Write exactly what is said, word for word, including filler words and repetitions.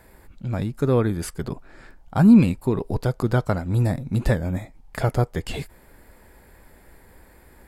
まあ言い方悪いですけど、アニメイコールオタクだから見ないみたいなね、方って結構